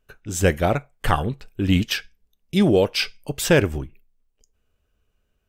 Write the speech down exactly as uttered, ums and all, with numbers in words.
zegar, count, licz i watch, obserwuj.